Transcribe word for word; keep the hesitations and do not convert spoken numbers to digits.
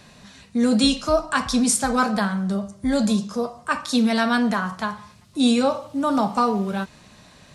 Lo dico a chi mi sta guardando, lo dico a chi me l'ha mandata. Io non ho paura.